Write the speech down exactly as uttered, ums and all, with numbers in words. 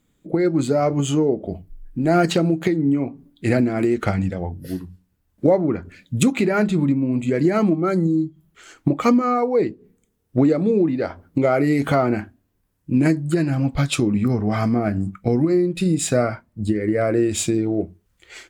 kwebuzaabuza okwo n'akyamuka ennyo era n'aleekaanira waggulu. Wabula jjukira nti buli muntu yali amumanyi. Mukama we bwe yamuwulira ng'aleekaana n'ajja n'amupakya oluyo olw'amaanyi olw'entiisa gye yali aleeseewo.